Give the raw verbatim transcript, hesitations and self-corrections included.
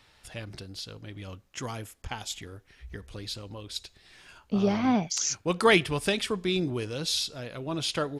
Hampton, so maybe I'll drive past your your place almost. Um, yes. Well, great. Well, thanks for being with us. I, I want to start